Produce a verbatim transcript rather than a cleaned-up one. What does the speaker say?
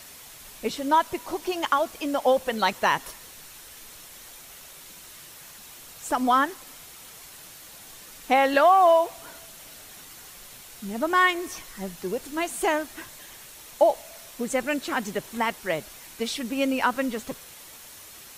It should not be cooking out in the open like that. Someone? Hello? Never mind, I'll do it myself. Oh, who's ever in charge of the flatbread? This should be in the oven just a